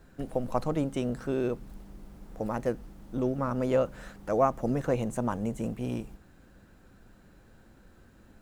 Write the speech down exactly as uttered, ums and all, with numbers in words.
ผมขอโทษจริงๆคือผมอาจจะรู้มาไม่เยอะแต่ว่าผมไม่เคยเห็นสมันจริงๆพี่